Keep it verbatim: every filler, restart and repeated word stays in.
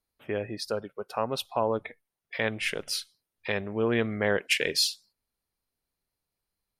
He studied with Thomas Pollock Anschutz and William Merritt Chase.